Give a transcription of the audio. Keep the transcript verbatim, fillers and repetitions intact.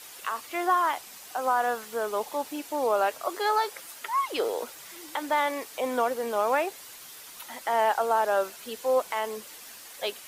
after that, a lot of the local people were like, okay, like, screw you. And then in northern Norway, uh, a lot of people and like